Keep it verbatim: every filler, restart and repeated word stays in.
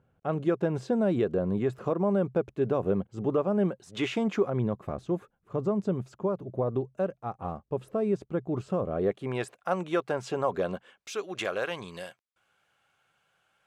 Angiotensyna jeden jest hormonem peptydowym zbudowanym z dziesięciu aminokwasów wchodzącym w skład układu R A A. Powstaje z prekursora, jakim jest angiotensynogen przy udziale reniny.